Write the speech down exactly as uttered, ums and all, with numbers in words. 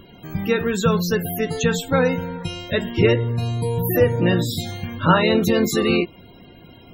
Get results that fit just right at Get Fitness High Intensity